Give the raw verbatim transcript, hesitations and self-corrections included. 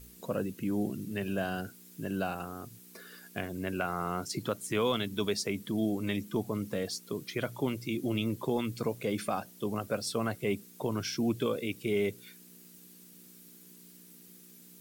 ancora di più nel, nella, eh, nella situazione dove sei tu, nel tuo contesto. Ci racconti un incontro che hai fatto, una persona che hai conosciuto e che